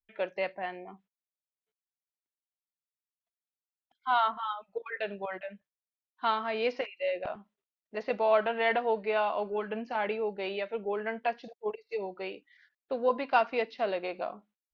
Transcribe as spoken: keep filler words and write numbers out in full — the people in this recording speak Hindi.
करते हैं पहनना। हाँ हाँ, गोल्डन गोल्डन। हाँ हाँ, ये सही रहेगा। जैसे बॉर्डर रेड हो गया और गोल्डन साड़ी हो गई या फिर गोल्डन टच थोड़ी सी हो गई, तो वो भी काफी अच्छा लगेगा।